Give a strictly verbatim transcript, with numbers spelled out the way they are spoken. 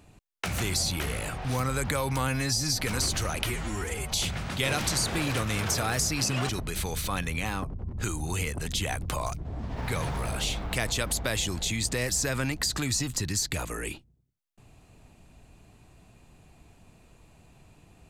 This year, one of the gold miners is gonna strike it rich. Get up to speed on the entire season before finding out who will hit the jackpot. Gold Rush. Catch up special Tuesday at seven, exclusive to Discovery.